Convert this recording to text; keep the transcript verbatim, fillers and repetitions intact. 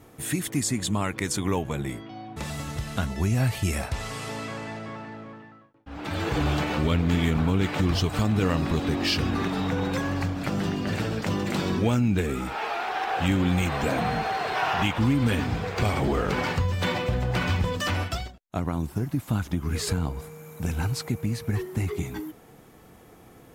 fifty-six markets globally. And we are here. One million molecules of underarm protection. One day, you'll need them. Degree Men Power. Around thirty-five degrees south, the landscape is breathtaking.